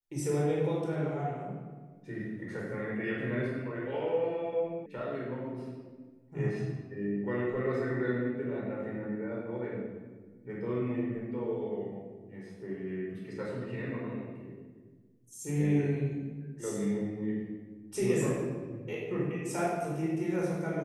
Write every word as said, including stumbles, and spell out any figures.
y se vuelve en contra del humano, ¿no? exactamente. Y al final es como de, oh, chales, ¿no? Pues, Ujú. este, ¿cuál, cuál va a ser realmente la, la finalidad, ¿no? De, de todo el movimiento, este, pues que está surgiendo, ¿no? Que eh, Sí, lo vi muy, muy, sí, muy esa- raro. eh, exacto, ti- tienes razón, Carlos.